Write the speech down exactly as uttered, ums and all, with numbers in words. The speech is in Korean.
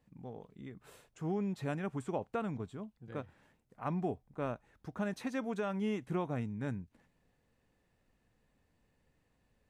뭐 이게 좋은 제안이라 볼 수가 없다는 거죠. 그러니까 네. 안보, 그러니까 북한의 체제 보장이 들어가 있는